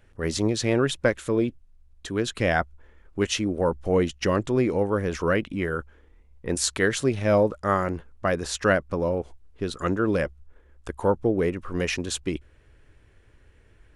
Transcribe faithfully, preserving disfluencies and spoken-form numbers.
raising his hand respectfully to his cap, which he wore poised jauntily over his right ear, and scarcely held on by the strap below his under lip. The corporal waited permission to speak.